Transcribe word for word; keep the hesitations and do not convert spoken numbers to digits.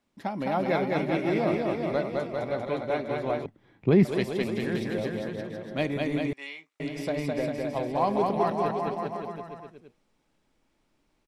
I mean, I got a good deal. But, but, but that goes back to like at least fifteen years ago. Made it saying that along with the market,